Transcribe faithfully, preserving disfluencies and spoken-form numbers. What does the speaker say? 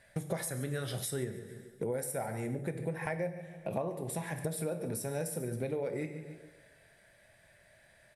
اشوفكم احسن مني انا شخصيا. هو لسه يعني ممكن تكون حاجه غلط وصح في نفس الوقت، بس انا لسه بالنسبه لي هو ايه